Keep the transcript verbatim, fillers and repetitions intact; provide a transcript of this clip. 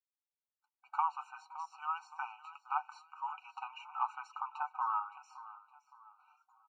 Because of his mysterious fate, Lux drew the attention of his contemporaries.